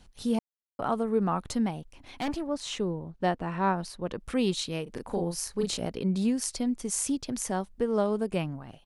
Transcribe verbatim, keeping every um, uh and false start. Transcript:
He had no other remark to make, and he was sure that the house would appreciate the course which had induced him to seat himself below the gangway.